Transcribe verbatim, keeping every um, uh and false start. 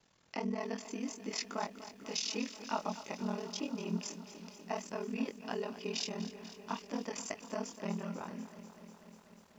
Analysis describes the shift out of technology names as a reallocation after the sector's banner run.